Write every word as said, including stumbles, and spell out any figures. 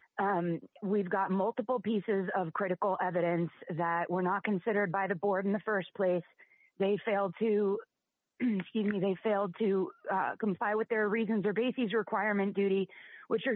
Um, we've got multiple pieces of critical evidence that were not considered by the board in the first place. They failed to, excuse me, they failed to uh, comply with their reasons or bases requirement duty, which are